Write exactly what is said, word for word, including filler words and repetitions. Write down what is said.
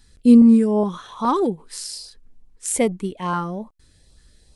"In your house," said the owl.